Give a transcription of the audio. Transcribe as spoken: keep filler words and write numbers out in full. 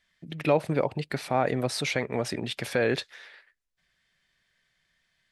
laufen wir auch nicht Gefahr, ihm was zu schenken, was ihm nicht gefällt.